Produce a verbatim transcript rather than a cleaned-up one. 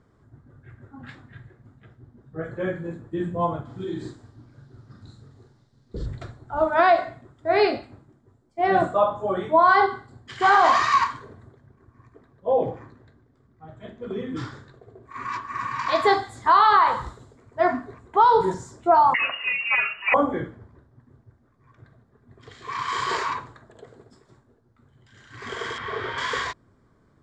Right, take this, this moment, please. All right, three, two, stop for it. one, go. Oh, I can't believe it. It's a tie. They're both yes. strong. Stronger.